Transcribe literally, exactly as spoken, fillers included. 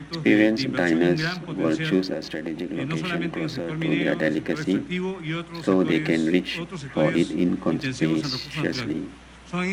Entonces, de Experienced inversión en diners gran will potencial, choose a strategic eh, no location solamente en el closer sector to their minero o sector delicacy extractivo y otros so they can sectores, reach otros for sectores it intensivos en recursos naturales. inconspicuously. Son